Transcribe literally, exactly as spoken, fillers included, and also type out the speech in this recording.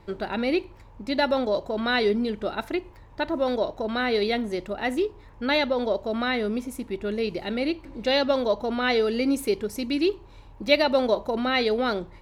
to Amérique, didabongo ko maayo Nil to Afrique, tatabongo ko maayo Yangtze to Asie, nayabongo ko maayo Mississippi to leydi Amérique, joyabongo ko maayo Yenisei to Sibiri, jegabongo ko maayo Wang